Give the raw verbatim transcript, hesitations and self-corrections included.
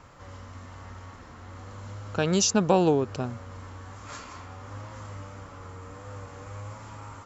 конечно болото